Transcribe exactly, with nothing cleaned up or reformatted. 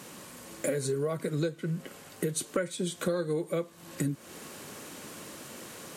as the rocket lifted its precious cargo up in